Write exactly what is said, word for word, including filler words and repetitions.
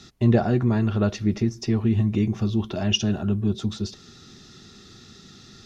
In der allgemeinen Relativitätstheorie hingegen versuchte Einstein alle Bezugssysteme